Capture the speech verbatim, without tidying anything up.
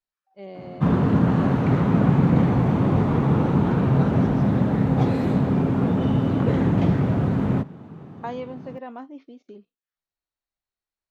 Eh, ah, yo pensé que era más difícil.